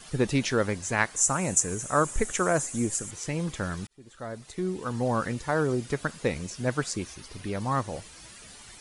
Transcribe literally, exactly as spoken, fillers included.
To the teacher of exact sciences, our picturesque use of the same term to describe two or more entirely different things never ceases to be a marvel.